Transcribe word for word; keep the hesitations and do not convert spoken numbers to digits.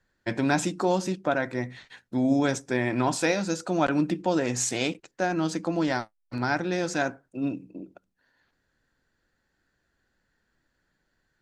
mete una psicosis para que tú, este, no sé, o sea, es como algún tipo de secta, no sé cómo llamarle, o sea, mm,